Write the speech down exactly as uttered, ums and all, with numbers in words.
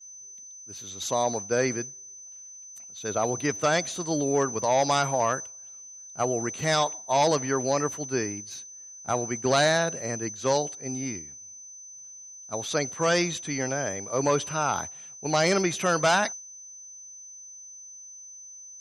This is a Psalm of David. It says, I will give thanks to the Lord with all my heart. I will recount all of your wonderful deeds. I will be glad and exult in you. I will sing praise to your name, O Most High. When my enemies turn back,